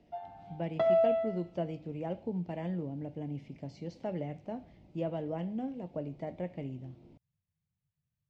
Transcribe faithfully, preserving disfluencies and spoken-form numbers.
Verifica el producte editorial comparant-lo amb la planificació establerta i avaluant-ne la qualitat requerida.